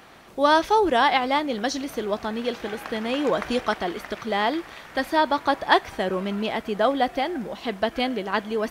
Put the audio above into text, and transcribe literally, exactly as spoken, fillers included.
وفور إعلان المجلس الوطني الفلسطيني وثيقة الاستقلال تسابقت أكثر من مئة دولة محبة للعدل